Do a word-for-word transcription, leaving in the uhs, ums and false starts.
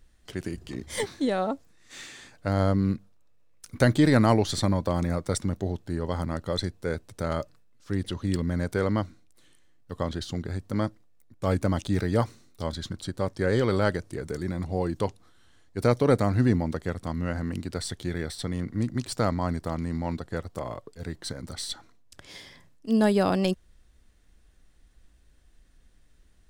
kritiikkiä. Joo. Öm, tämän kirjan alussa sanotaan, ja tästä me puhuttiin jo vähän aikaa sitten, että tämä Free to Heal-menetelmä, joka on siis sun kehittämä, tai tämä kirja, tämä on siis nyt sitaattia, ei ole lääketieteellinen hoito. Ja tämä todetaan hyvin monta kertaa myöhemminkin tässä kirjassa, niin miksi tämä mainitaan niin monta kertaa erikseen tässä? No joo, niin